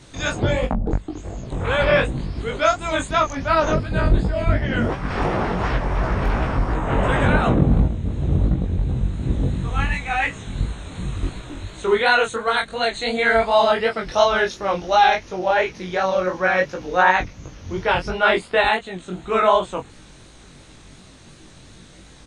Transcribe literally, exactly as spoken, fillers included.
This me. There it is. We've built doing stuff we found up and down the shore here. Check it out. The landing, guys. So we got us a rock collection here of all our different colors, from black to white to yellow to red to black. We've got some nice thatch and some good also